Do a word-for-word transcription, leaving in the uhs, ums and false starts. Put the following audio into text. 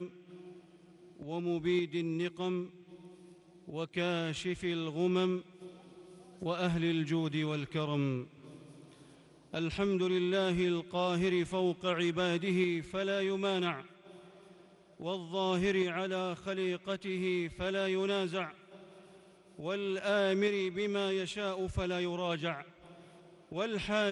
ومبيد النقم وكاشف الغمم وأهل الجود والكرم. الحمد لله القاهر فوق عباده فلا يمانع، والظاهر على خليقته فلا ينازع، والآمر بما يشاء فلا يراجع، والحامد